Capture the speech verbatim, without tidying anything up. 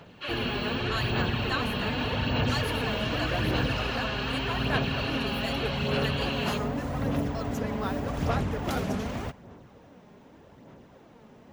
ఆయన దాస్తాను